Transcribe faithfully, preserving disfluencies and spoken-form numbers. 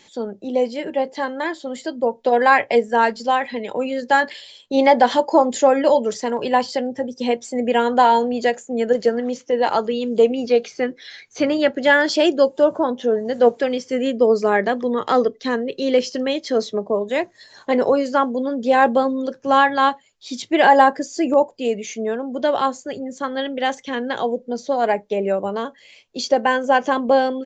son ilacı üretenler sonuçta doktorlar, eczacılar, hani o yüzden yine daha kontrollü olur. Sen o ilaçların tabii ki hepsini bir anda almayacaksın ya da canım istedi alayım demeyeceksin. Senin yapacağın şey doktor kontrolünde, doktorun istediği dozlarda bunu alıp kendini iyileştirmeye çalışmak olacak. Hani o yüzden bunun diğer bağımlılıklarla hiçbir alakası yok diye düşünüyorum. Bu da aslında insanların biraz kendini avutması olarak geliyor bana. İşte ben zaten bağımlı